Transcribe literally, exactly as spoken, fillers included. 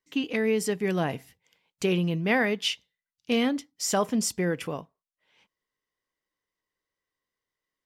key areas of your life, dating and marriage, and self and spiritual.